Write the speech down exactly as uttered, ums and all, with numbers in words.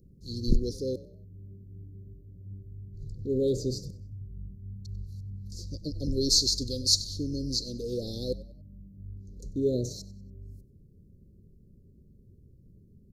Edie with it. You're racist. I'm racist against humans and A I. Yes.